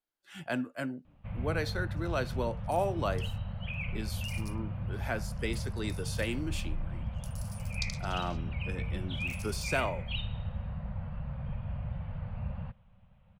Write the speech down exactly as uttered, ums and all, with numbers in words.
And and what I started to realize, well, all life is has basically the same machinery. Um, in the cell